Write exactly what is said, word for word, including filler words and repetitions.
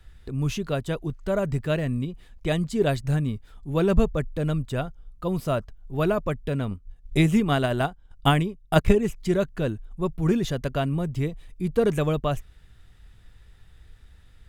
मुशिकाच्या उत्तराधिकाऱ्यांनी त्यांची राजधानी वलभपट्टनमच्या कंसात वलापट्टनम, एझिमालाला आणि अखेरीस चिरक्कल व पुढील शतकांमध्ये इतर जवळपास